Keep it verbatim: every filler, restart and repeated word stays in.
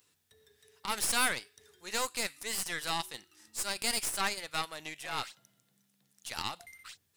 I'm sorry, we don't get visitors often, so I get excited about my new job. Job?